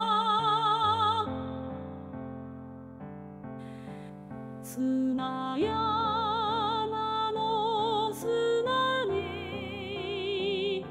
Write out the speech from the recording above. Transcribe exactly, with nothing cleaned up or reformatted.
砂や